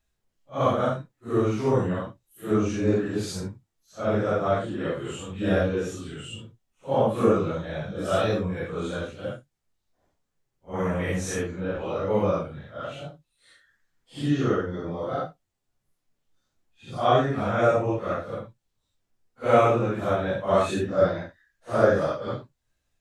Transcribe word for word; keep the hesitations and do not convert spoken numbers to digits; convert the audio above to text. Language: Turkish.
Aa, ben gözcü oynuyorum. Gözcüleri bilirsin. Harita takibi yapıyorsun. Bir yerlere sızıyorsun. Kontrol ediyorsun yani. Mesela Elden Ring özellikle. Oynamayı en sevdiğim rap olarak oradan örnek vereceğim. Killjoy oynuyorum orada. Şimdi aile bir tane hayal bulup bıraktım. Kararda da bir tane bahçeye bir tane tarih attım.